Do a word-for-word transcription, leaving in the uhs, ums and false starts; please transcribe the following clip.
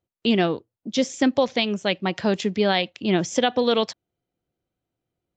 you know, just simple things like my coach would be like, you know, sit up a little